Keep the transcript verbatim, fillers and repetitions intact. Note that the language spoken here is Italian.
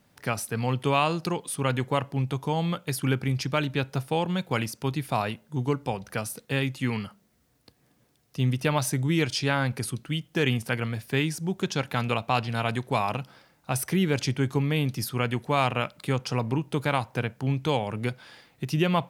Podcast e molto altro su radioquar punto com e sulle principali piattaforme quali Spotify, Google Podcast e iTunes. Ti invitiamo a seguirci anche su Twitter, Instagram e Facebook cercando la pagina RadioQuar, a scriverci i tuoi commenti su radioquar chiocciola bruttocarattere punto org e ti diamo appuntamento